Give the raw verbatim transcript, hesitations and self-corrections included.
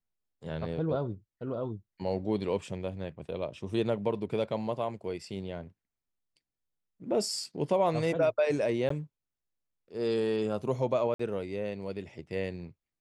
طب يعني حلو قوي، حلو قوي. موجود الاوبشن ده هناك، ما تقلقش. وفي هناك برضو كده كام مطعم كويسين يعني. بس وطبعا طب ايه بقى حلو. باقي الايام، إيه هتروحوا بقى وادي الريان، وادي الحيتان،